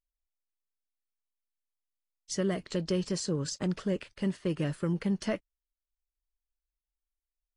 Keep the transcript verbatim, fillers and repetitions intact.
Select a data source and click Configure from Context.